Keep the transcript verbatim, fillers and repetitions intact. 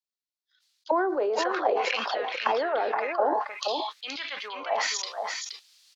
Four ways of life include hierarchical, individualist,